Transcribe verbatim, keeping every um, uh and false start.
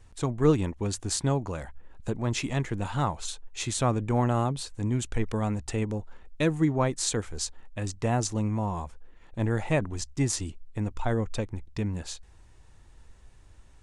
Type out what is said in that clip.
So brilliant was the snow glare that when she entered the house, she saw the doorknobs, the newspaper on the table, every white surface as dazzling mauve, and her head was dizzy in the pyrotechnic dimness.